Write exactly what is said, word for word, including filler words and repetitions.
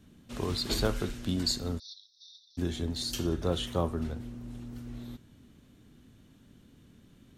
Posed a separate peace on conditions to the Dutch government.